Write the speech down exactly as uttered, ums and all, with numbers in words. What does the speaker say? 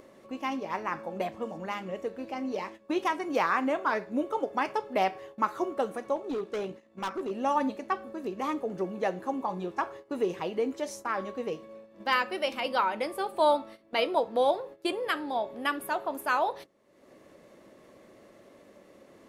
Quý khán giả làm còn đẹp hơn Mộng Lan nữa thưa quý khán giả. Quý khán thính giả nếu mà muốn có một mái tóc đẹp mà không cần phải tốn nhiều tiền, mà quý vị lo những cái tóc của quý vị đang còn rụng dần, không còn nhiều tóc, quý vị hãy đến Just Style nha quý vị. Và quý vị hãy gọi đến số phone bảy một bốn chín năm một năm sáu không sáu.